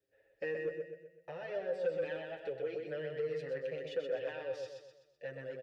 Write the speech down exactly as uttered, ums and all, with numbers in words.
And I also now have to wait nine days when I can't show the house, and like